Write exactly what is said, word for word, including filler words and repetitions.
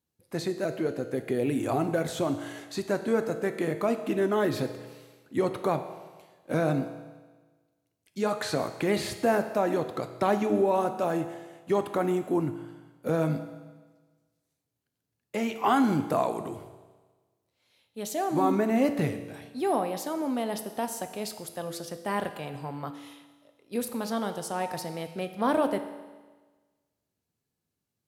Sitä työtä tekee Lee Anderson, sitä työtä tekee kaikki ne naiset, jotka ähm, jaksaa kestää tai jotka tajuaa tai jotka niin kuin, ähm, ei antaudu, ja se on vaan mun... menee eteenpäin. Joo, ja se on mun mielestä tässä keskustelussa se tärkein homma. Just kun mä sanoin tuossa aikaisemmin, että meitä varoitettiin,